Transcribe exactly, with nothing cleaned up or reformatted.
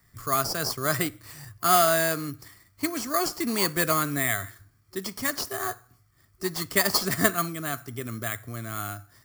process, right? Um, he was roasting me a bit on there. Did you catch that? Did you catch that? I'm going to have to get him back when uh,